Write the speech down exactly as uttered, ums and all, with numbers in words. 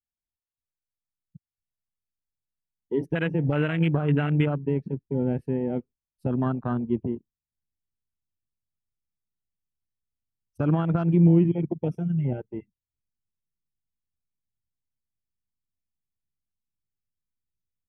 इस तरह से बजरंगी भाईजान भी आप देख सकते हो, वैसे अ- सलमान खान की थी। सलमान खान की मूवीज मेरे को पसंद नहीं आती।